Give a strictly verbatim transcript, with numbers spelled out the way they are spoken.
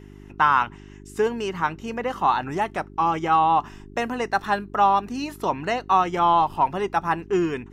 ต่างๆซึ่งมีทั้งที่ไม่ได้ขออนุญาตกับอย.เป็นผลิตภัณฑ์ปลอมที่สวมเลขอย.ของผลิตภัณฑ์อื่น